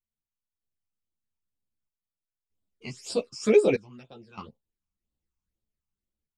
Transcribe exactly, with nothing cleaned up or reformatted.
え、そ、それぞれどんな感じなの？